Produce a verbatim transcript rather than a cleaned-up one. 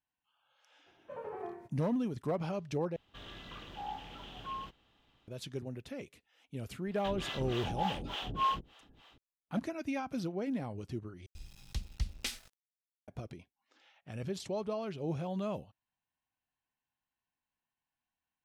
Normally with Grubhub, DoorDash, that's a good one to take. You know, three dollars. Oh, hell no. I'm kind of the opposite way now with Uber Eats. That puppy. And if it's twelve dollars, oh, hell no.